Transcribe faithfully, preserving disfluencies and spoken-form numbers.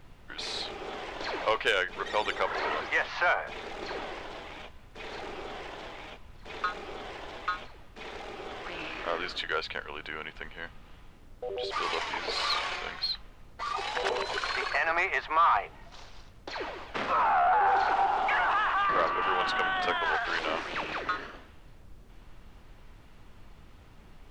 Okay, I repelled a couple. Yes, sir. Oh, these two guys can't really do anything here. Just build up these things. The enemy is mine. Crap, everyone's coming to tech level three now.